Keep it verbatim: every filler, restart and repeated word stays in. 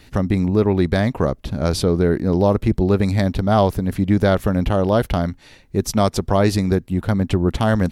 from being literally bankrupt. Uh, so there are you know, a lot of people living hand to mouth, and if you do that for an entire lifetime, it's not surprising that you come into retirement